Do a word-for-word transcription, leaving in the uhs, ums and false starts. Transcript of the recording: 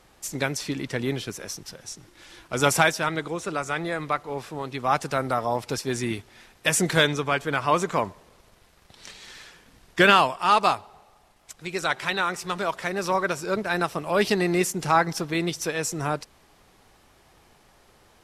ganz viel italienisches Essen zu essen. Also das heißt, wir haben eine große Lasagne im Backofen und die wartet dann darauf, dass wir sie essen können, sobald wir nach Hause kommen. Genau, aber wie gesagt, keine Angst, ich mache mir auch keine Sorge, dass irgendeiner von euch in den nächsten Tagen zu wenig zu essen hat.